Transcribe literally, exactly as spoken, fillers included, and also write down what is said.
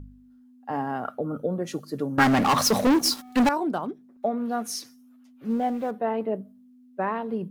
uh, om een onderzoek te doen naar mijn achtergrond. En waarom dan? Omdat men er bij de Bali